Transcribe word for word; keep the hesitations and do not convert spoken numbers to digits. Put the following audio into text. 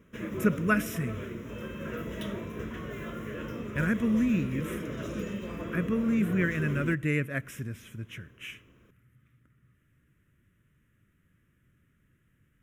It's a blessing. And I believe, I believe we are in another day of Exodus for the church.